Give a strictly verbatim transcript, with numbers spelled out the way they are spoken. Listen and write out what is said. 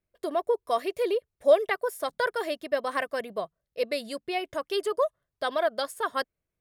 ତୁମକୁ କହିଥିଲି ଫୋନ୍‌ଟାକୁ ସତର୍କ ହେଇକି ବ୍ୟବହାର କରିବ । ଏବେ ୟୁପିଆଇ ଠକେଇ ଯୋଗୁଁ ତମର ଦଶ ହ